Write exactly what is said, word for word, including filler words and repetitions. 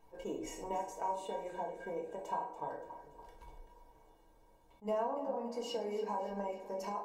piece. Next, I'll show you how to create the top part. Now I'm going to show you how to make the top